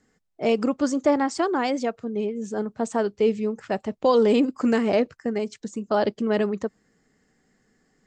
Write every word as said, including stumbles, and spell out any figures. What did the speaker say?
É, grupos internacionais japoneses. Ano passado teve um que foi até polêmico na época, né? Tipo assim, falaram que não era muita